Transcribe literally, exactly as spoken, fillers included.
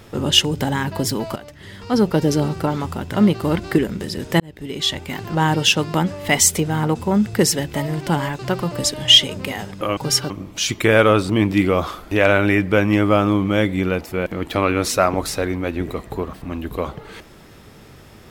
olvasó találkozókat. Azokat az alkalmakat, amikor különböző településeken, városokban, fesztiválokon közvetlenül találtak a közönséggel. A siker az mindig a jelenlétben nyilvánul meg, illetve hogyha nagyon számok szerint megyünk, akkor mondjuk a